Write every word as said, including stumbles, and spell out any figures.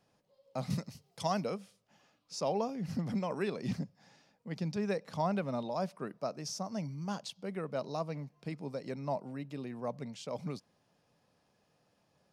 Uh, kind of. Solo, but not really. We can do that kind of in a life group, but there's something much bigger about loving people that you're not regularly rubbing shoulders